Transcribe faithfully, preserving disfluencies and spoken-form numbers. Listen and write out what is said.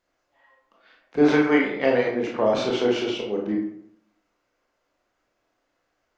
Physically, an image processor system would be